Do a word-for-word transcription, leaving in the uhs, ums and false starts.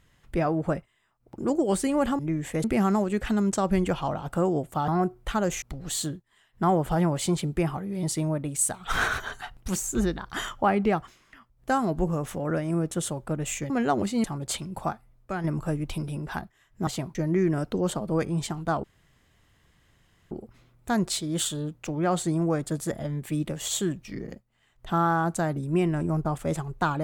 不要误会，如果我是因为他们减肥变好，那我就看他们照片就好了。可是我发现他的不是，然后我发现我心情变好的原因是因为 Lisa 不是啦，歪掉。当然我不可否认，因为这首歌的旋律让我心情非常的轻快，不然你们可以去听听看。那旋律呢多少都会影响到我，但其实主要是因为这支 M V 的视觉，它在里面呢用到非常大量